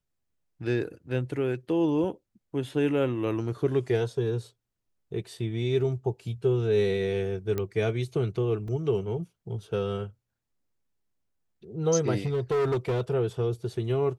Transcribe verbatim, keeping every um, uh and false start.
De, dentro de todo, pues él a, lo a lo mejor lo que hace es exhibir un poquito de, de lo que ha visto en todo el mundo, ¿no? O sea, no me Sí, imagino todo lo que ha atravesado este señor,